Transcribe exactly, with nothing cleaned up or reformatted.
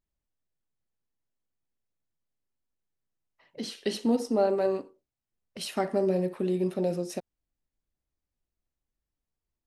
Ich, ich muss mal mein, ich frage mal meine Kollegin von der Sozial